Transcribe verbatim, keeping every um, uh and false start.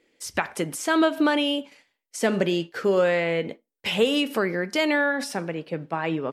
expected sum of money. Somebody could pay for your dinner. Somebody could buy you a